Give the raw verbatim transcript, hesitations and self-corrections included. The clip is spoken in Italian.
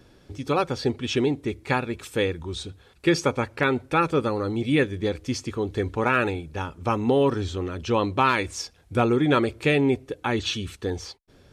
intitolata semplicemente Carrickfergus, che è stata cantata da una miriade di artisti contemporanei, da Van Morrison a Joan Baez, da Loreena McKennitt ai Chieftains.